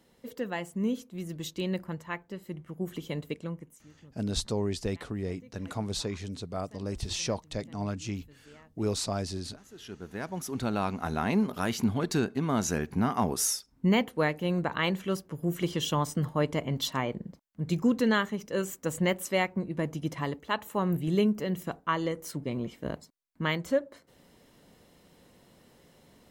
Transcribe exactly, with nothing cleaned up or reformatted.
weiß nicht, wie sie bestehende Kontakte für die berufliche Entwicklung gezielt nutzen. And the stories they create, then conversations about the latest shock technology, wheel sizes. Klassische Bewerbungsunterlagen allein reichen heute immer seltener aus. Networking beeinflusst berufliche Chancen heute entscheidend. Und die gute Nachricht ist, dass Netzwerken über digitale Plattformen wie LinkedIn für alle zugänglich wird. Mein Tipp?